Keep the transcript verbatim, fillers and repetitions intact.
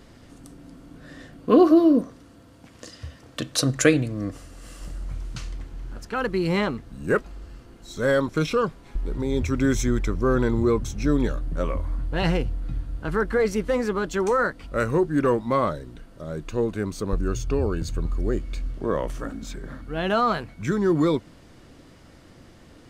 Woohoo! Did some training. That's gotta be him. Yep. Sam Fisher. Let me introduce you to Vernon Wilkes Junior Hello. Hey, I've heard crazy things about your work. I hope you don't mind. I told him some of your stories from Kuwait. We're all friends here. Right on. Junior Wilkes